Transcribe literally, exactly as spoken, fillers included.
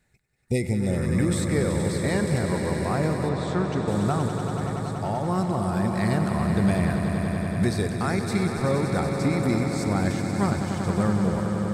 They can learn new skills and have a reliable, searchable knowledge base, all online and on demand. Visit itpro dot t v slash crunch to learn more.